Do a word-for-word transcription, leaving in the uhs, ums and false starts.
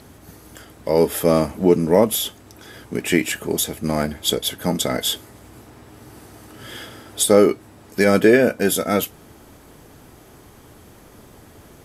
of uh, wooden rods, which each of course have nine sets of contacts. So the idea is that as